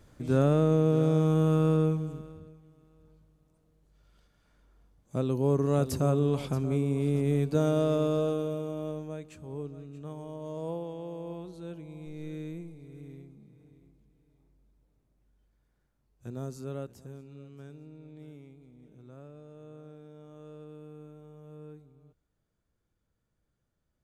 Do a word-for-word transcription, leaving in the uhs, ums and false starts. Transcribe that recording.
الغرة الحميدة وكل ناظرين بنظرة مني إليك